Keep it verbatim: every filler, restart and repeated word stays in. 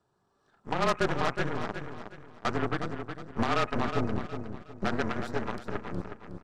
മാറാത്തൊരു മാറ്റങ്ങൾ അതിലുപരി മാറാത്ത മാറ്റം നല്ല മനുഷ്യരെ